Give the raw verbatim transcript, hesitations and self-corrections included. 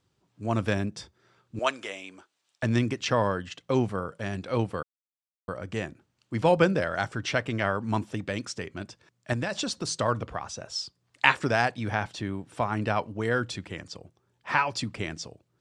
one event, one game, and then get charged over and over again. We've all been there after checking our monthly bank statement, and that's just the start of the process. After that, you have to find out where to cancel, how to cancel,